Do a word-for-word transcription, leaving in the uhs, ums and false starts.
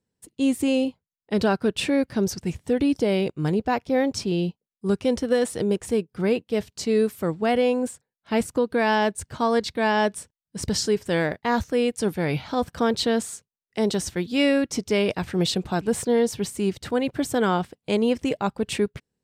It's easy, and AquaTrue comes with a thirty-day money-back guarantee. Look into this. It makes a great gift too for weddings, high school grads, college grads, especially if they're athletes or very health conscious. And just for you, today, Affirmation Pod listeners receive twenty percent off any of the AquaTrue